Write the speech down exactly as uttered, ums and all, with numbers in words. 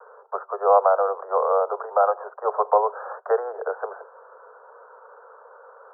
poškodila jméno dobrý, dobrý jméno českého fotbalu, který si myslím,